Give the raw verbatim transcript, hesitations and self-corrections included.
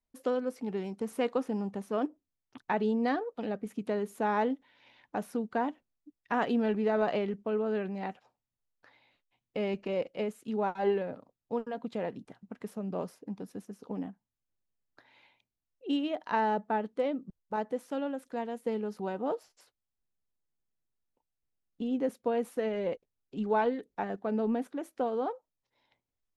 todos los ingredientes secos en un tazón, harina, con la pizquita de sal, azúcar. Ah, y me olvidaba el polvo de hornear, eh, que es igual eh, una cucharadita, porque son dos, entonces es una. Y aparte, bates solo las claras de los huevos y después, eh, igual, ah, cuando mezcles todo,